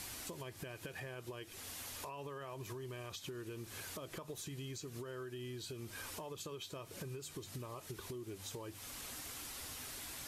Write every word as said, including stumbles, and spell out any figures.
something like that, that had like all their albums remastered and a couple C Ds of rarities and all this other stuff, and this was not included. So I